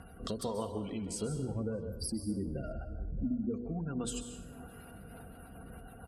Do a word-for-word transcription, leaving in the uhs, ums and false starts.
فطره الإنسان على نفسه لله ليكون مسؤولا.